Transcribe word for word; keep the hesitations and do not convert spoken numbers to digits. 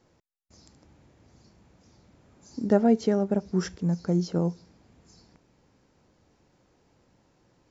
давай тело про пушкина козел